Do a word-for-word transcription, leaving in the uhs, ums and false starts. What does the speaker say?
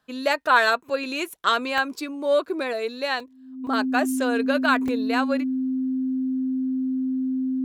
इल्ल्या काळा पयलींच आमी आमची मोख मेळयल्ल्यान म्हाका सर्ग गांठिल्ल्यावरी